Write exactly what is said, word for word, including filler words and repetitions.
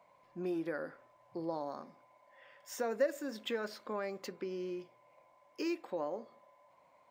meter long. So this is just going to be equal